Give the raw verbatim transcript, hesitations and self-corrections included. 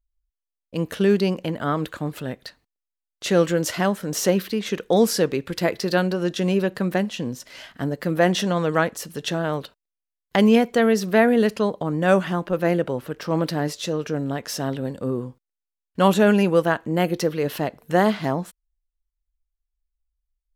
including in armed conflict. Children's health and safety should also be protected under the Geneva Conventions and the Convention on the Rights of the Child. And yet there is very little or no help available for traumatized children like Saldwin Oo. Not only will that negatively affect their health,